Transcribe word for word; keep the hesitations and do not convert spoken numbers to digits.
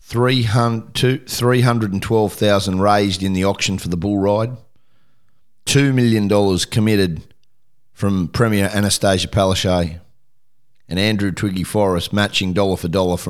three hundred twelve thousand dollars raised in the auction for the bull ride, two million dollars committed from Premier Anastasia Palaszczuk, and Andrew Twiggy Forrest matching dollar for dollar from